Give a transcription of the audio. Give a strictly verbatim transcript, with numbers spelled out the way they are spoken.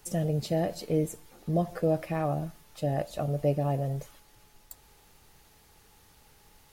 standing church is Mokuakawa Church on the Big Island.